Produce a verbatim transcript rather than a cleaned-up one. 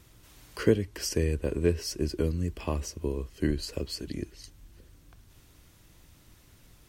Critics say that this is only possible through subsidies.